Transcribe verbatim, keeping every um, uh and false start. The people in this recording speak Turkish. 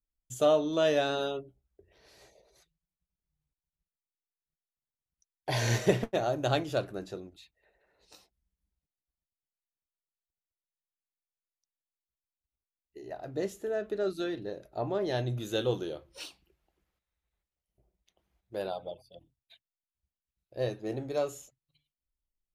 Sallayan. Anne hangi şarkıdan çalınmış? Ya besteler biraz öyle ama yani güzel oluyor. Beraber söyle. Evet benim biraz